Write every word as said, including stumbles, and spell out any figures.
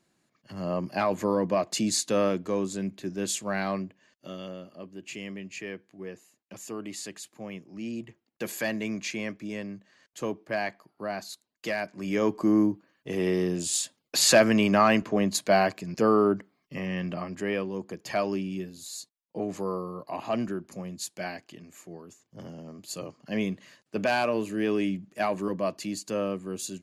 Um, Alvaro Bautista goes into this round uh, of the championship with a thirty-six point lead. Defending champion Topak Raskatlioglu is seventy-nine points back in third, and Andrea Locatelli is over one hundred points back in fourth. Um, so, I mean, the battle's really Alvaro Bautista versus